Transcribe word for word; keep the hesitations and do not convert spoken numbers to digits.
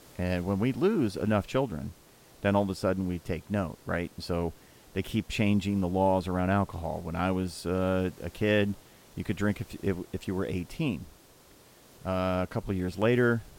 And when we lose enough children, then all of a sudden we take note, right? So they keep changing the laws around alcohol. When I was uh, a kid, you could drink if, if, if you were eighteen. Uh, a couple of years later,